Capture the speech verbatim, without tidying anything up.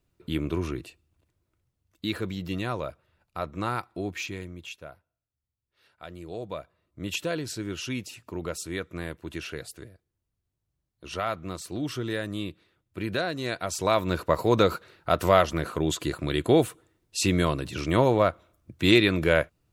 им дружить. Их объединяла одна общая мечта. Они оба мечтали совершить кругосветное путешествие. Жадно слушали они предания о славных походах отважных русских моряков Семена Дежнева, Беринга